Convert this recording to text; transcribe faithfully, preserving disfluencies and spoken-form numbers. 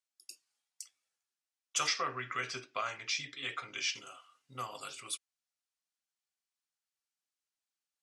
Joshua regretted buying a cheap air conditioner, now that it was